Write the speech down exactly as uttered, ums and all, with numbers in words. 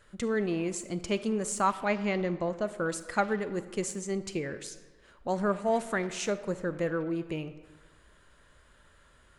to her knees, and taking the soft white hand in both of hers, covered it with kisses and tears, while her whole frame shook with her bitter weeping.